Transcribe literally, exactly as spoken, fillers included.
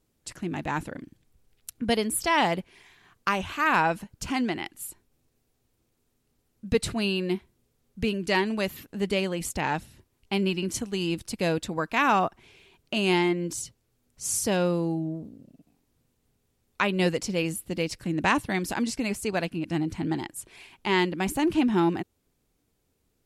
to clean my bathroom. But instead, I have ten minutes between being done with the daily stuff and needing to leave to go to work out. And so I know that today's the day to clean the bathroom. So I'm just going to see what I can get done in ten minutes. And my son came home and